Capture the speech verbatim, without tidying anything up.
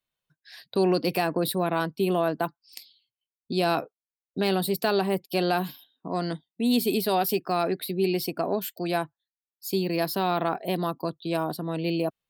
tullut ikään kuin suoraan tiloilta. Ja meillä on siis tällä hetkellä on viisi isoa sikaa, yksi villisika Osku ja Siiri ja Saara emakot ja samoin Lilli ja